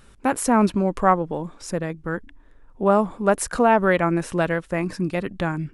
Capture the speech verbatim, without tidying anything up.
That sounds more probable, said Egbert. Well, let's collaborate on this letter of thanks and get it done.